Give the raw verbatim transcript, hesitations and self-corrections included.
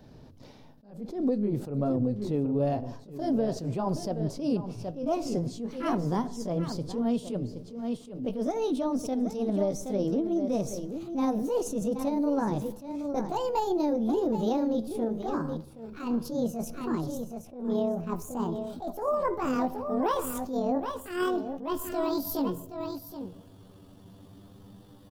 If you turn with me for a moment to uh, the third verse of John seventeen, in essence you have that same situation. Because then in John seventeen and verse three we read this, "Now this is eternal life, that they may know you, the only true God, and Jesus Christ, whom you have sent." It's all about rescue and restoration.